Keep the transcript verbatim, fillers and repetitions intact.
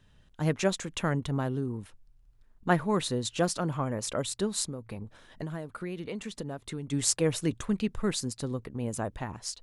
I have just returned to my Louvre. My horses, just unharnessed, are still smoking, and I have created interest enough to induce scarcely twenty persons to look at me as I passed.